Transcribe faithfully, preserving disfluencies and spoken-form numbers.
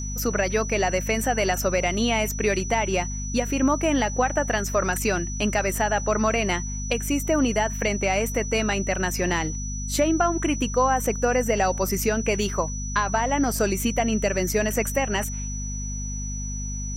Subrayó que la defensa de la soberanía es prioritaria y afirmó que en la Cuarta Transformación, encabezada por Morena, existe unidad frente a este tema internacional. Sheinbaum criticó a sectores de la oposición que dijo, avalan o solicitan intervenciones externas